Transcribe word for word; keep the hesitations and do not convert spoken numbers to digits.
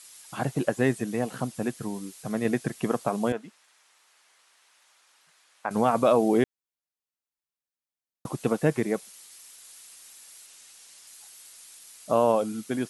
عارف الازايز اللي هي الخمسة لتر والثمانية لتر الكبيره بتاع الميه دي، انواع بقى وايه. كنت بتاجر يا ابني. اه البليو